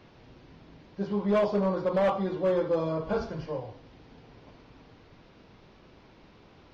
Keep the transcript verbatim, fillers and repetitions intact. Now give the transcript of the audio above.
This would be also known as the mafia's way of uh, pest control.